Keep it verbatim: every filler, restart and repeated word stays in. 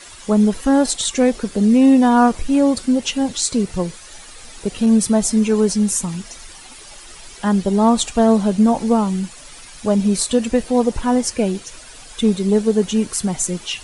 when the first stroke of the noon hour pealed from the church steeple, the king's messenger was in sight, and the last bell had not rung when he stood before the palace gate to deliver the duke's message.